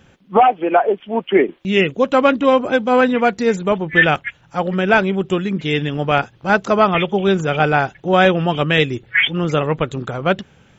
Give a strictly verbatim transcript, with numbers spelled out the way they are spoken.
bavela esibuthweni. Ye, kodwa abantu abanye bathi eZimbabwe phela akumelanga ibutho lingene ngoba bacabanga lokho kwenzakala owaye ngumongameli uMnumzana Robert Mugabe.